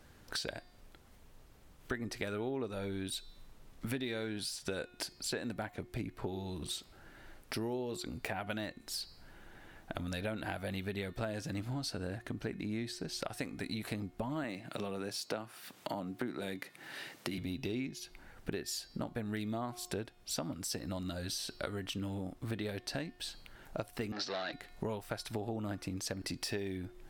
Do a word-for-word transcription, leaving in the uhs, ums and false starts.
set, bringing together all of those videos that sit in the back of people's drawers and cabinets, and when they don't have any video players anymore, so they're completely useless. I think that you can buy a lot of this stuff on bootleg D V Ds, but it's not been remastered. Someone's sitting on those original videotapes of things like Royal Festival Hall nineteen seventy-two,